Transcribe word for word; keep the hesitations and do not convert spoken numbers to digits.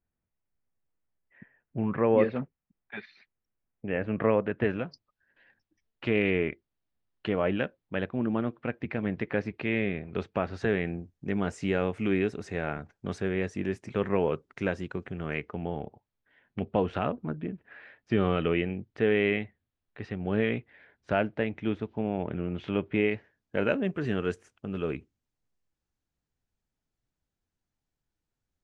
Un ¿Y robot, eso? Es, ya es un robot de Tesla que, que baila, baila como un humano prácticamente, casi que los pasos se ven demasiado fluidos, o sea, no se ve así el estilo robot clásico que uno ve como, como pausado, más bien, sino a lo bien se ve que se mueve, salta incluso como en un solo pie. La verdad me impresionó el resto cuando lo vi.